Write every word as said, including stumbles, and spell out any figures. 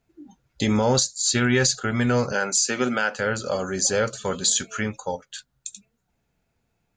The most serious criminal and civil matters are reserved for the Supreme Court.